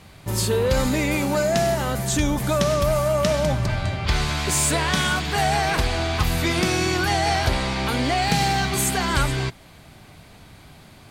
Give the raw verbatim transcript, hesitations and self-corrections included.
Tell me where to go. It's out there, I feel it, I never stop.